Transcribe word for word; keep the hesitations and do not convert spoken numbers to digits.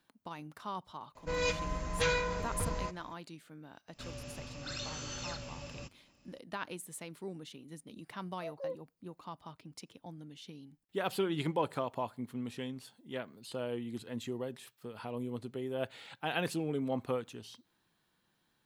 buying car park on the machines. That's something that I do from a, a children's section, like buying car parking. That is the same for all machines, isn't it? You can buy your, your your car parking ticket on the machine. Yeah, absolutely. You can buy car parking from the machines. Yeah, so you just enter your reg for how long you want to be there, and, and it's all in one purchase.